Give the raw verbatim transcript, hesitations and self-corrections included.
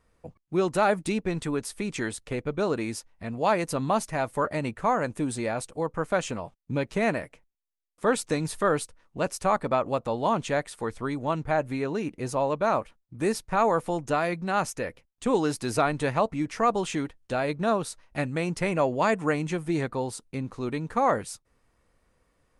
We'll dive deep into its features, capabilities, and why it's a must-have for any car enthusiast or professional mechanic. First things first, let's talk about what the Launch X four thirty-one P A D V Elite is all about. This powerful diagnostic tool is designed to help you troubleshoot, diagnose, and maintain a wide range of vehicles, including cars.